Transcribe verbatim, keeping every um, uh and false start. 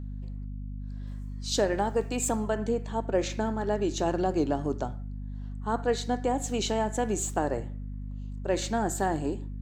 शरणागती संबंधित हा प्रश्न मला विचारला गेला होता. हा प्रश्न त्याच विषयाचा विस्तार आहे. प्रश्न असा आहे